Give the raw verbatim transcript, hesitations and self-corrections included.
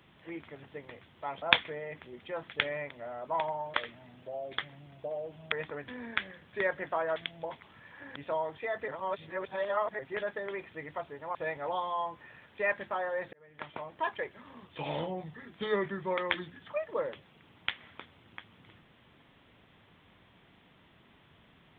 We can sing it fast and quick. We just sing along. Boom, boom, boom. C M P fire. You saw C M P. Oh, she's never saying it. If you're not saying we can sing it fast, sing along. C M P fire is the song. Patrick. Song. C M P fire is Squidward.